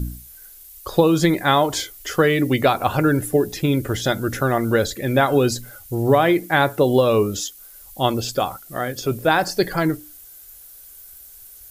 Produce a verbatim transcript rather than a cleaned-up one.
closing out trade, we got one hundred fourteen percent return on risk, and that was right at the lows on the stock. All right, so that's the kind of